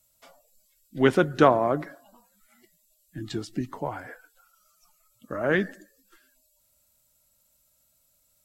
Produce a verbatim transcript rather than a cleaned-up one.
with a dog and just be quiet. Right?